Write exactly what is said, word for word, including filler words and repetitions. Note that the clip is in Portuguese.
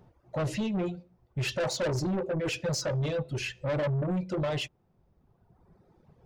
Confie em mim. Estar sozinho com meus pensamentos era muito mais